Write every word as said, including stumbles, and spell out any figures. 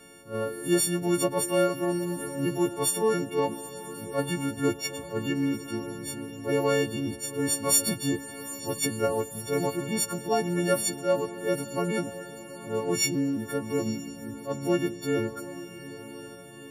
Если будет запасная зона, не будет построен дом. Один летчик, один летчик, боевая единица, то есть на стыке. Вот всегда, вот в драматургическом плане меня всегда вот этот момент очень как бы подводит